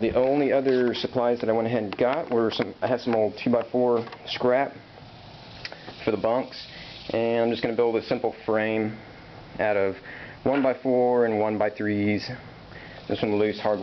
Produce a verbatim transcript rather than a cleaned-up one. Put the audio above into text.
The only other supplies that I went ahead and got were some, I had some old two by four scrap for the bunks, and I'm just going to build a simple frame out of one by four and one by threes. Just some loose hardwood.